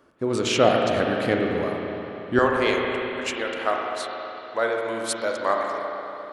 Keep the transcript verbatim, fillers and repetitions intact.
It was a shock to have your candle go out. Your own hand, reaching out to Howard's, might have moved spasmodically.